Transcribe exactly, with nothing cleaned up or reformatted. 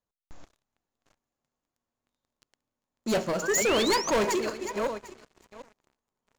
Я просто сегодня котик.